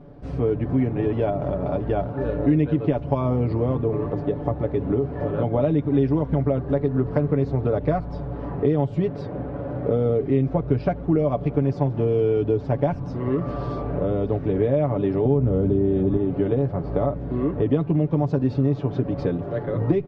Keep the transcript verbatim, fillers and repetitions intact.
Euh, du coup, il y, y, y a une équipe qui a trois joueurs, donc, parce qu'il y a trois plaquettes bleues. Voilà. Donc voilà, les, les joueurs qui ont pla plaquettes bleues prennent connaissance de la carte. Et ensuite, euh, et une fois que chaque couleur a pris connaissance de, de sa carte, mmh. euh, donc les verts, les jaunes, les, les violets, enfin, et cetera, mmh. et bien tout le monde commence à dessiner sur ce pixel. Dès